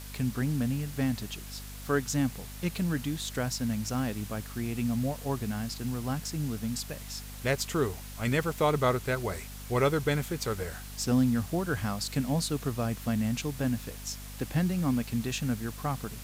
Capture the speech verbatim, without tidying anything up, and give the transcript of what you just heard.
can bring many advantages. For example, it can reduce stress and anxiety by creating a more organized and relaxing living space. That's true. I never thought about it that way. What other benefits are there? Selling your hoarder house can also provide financial benefits, depending on the condition of your property.